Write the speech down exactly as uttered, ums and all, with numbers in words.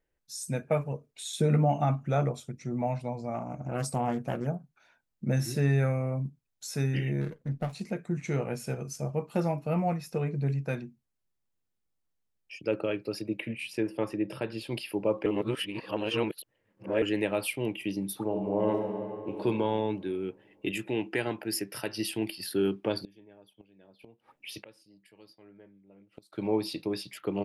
Ce n'est pas seulement un plat lorsque tu le manges dans un restaurant italien, mais Mhm. c'est euh, c'est une partie de la culture et c'est- ça représente vraiment l'historique de l'Italie. Je suis d'accord avec toi, c'est des cultures, c'est, enfin, c'est des traditions qu'il faut pas perdre. Moi, je les grandes régions, dans la génération, on cuisine souvent moins, on commande, euh, et du coup, on perd un peu cette tradition qui se passe de génération en génération. Je sais pas si tu ressens le même, la même chose que moi aussi, toi aussi, tu commandes.